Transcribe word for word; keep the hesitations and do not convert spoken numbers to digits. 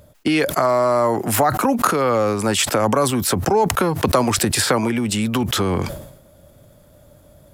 И а, вокруг, значит, образуется пробка, потому что эти самые люди идут